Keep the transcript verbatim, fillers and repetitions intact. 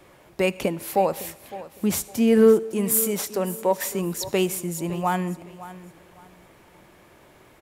back and forth, we still insist on boxing spaces in one